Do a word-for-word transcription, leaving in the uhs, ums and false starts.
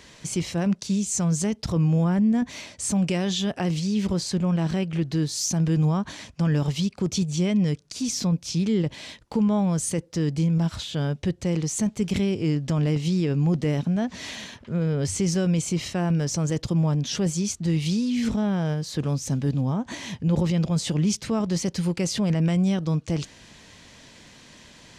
Ces femmes qui, sans être moines, s'engagent à vivre selon la règle de Saint Benoît dans leur vie quotidienne. Qui sont-ils? Comment cette démarche peut-elle s'intégrer dans la vie moderne? euh, Ces hommes et ces femmes, sans être moines, choisissent de vivre selon Saint Benoît. Nous reviendrons sur l'histoire de cette vocation et la manière dont elle